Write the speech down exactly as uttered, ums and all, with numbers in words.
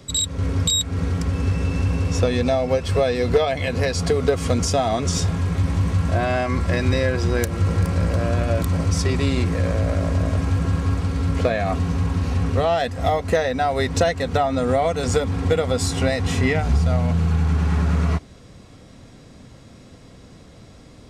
So you know which way you're going. It has two different sounds. Um, and there's the uh, C D uh, player. Right, okay, now we take it down the road. There's a bit of a stretch here, so